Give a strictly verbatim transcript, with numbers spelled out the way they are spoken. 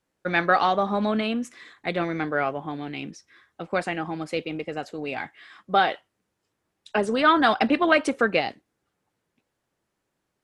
remember all the homo names. I don't remember all the homo names. Of course, I know Homo sapien because that's who we are. But as we all know, and people like to forget,